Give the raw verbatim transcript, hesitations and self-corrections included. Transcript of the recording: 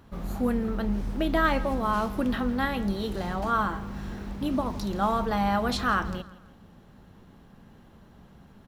คุณมันไม่ได้ปะวะคุณทำหน้าอย่างนี้อีกแล้วอ่ะนี่บอกกี่รอบแล้วว่าฉากนี้